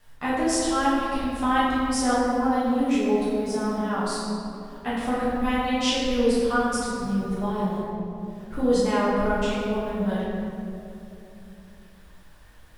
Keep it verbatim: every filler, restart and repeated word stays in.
At this time he confined himself more than usual to his own house, and for companionship he was constantly with Lila, who was now approaching womanhood.